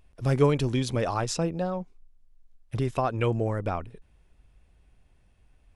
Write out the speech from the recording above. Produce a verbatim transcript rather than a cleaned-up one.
Am I going to lose my eyesight now? And he thought no more about it.